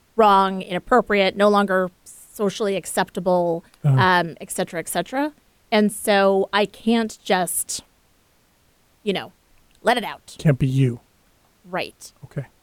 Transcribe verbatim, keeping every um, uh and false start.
wrong, inappropriate, no longer socially acceptable, uh-huh. um, et cetera, et cetera. And so I can't just, you know, let it out. Can't be you. Right. Okay.